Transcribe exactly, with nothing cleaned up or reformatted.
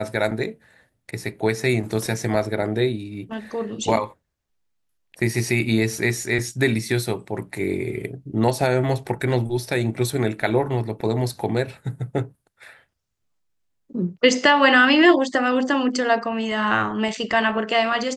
más grande que se cuece y entonces se hace más grande y Me acuerdo, sí. wow. Sí, sí, sí, y es, es, es delicioso porque no sabemos por qué nos gusta, incluso en el calor nos lo podemos comer. Está bueno, a mí me gusta, me gusta mucho la comida mexicana porque además yo